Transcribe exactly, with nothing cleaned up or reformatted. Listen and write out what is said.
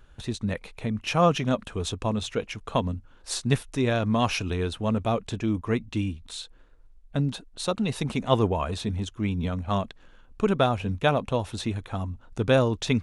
his neck, came charging up to us upon a stretch of common, sniffed the air martially as one about to do great deeds, and, suddenly thinking otherwise in his green young heart, put about and galloped off as he had come, the bell tinkling